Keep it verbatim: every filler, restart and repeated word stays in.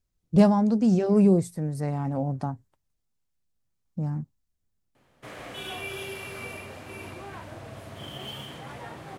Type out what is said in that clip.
Devamlı bir yağıyor üstümüze yani oradan. Yani.